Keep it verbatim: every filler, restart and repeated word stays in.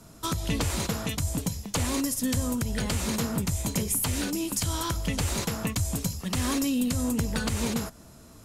Down this lonely avenue, they see me talking when I'm the only one who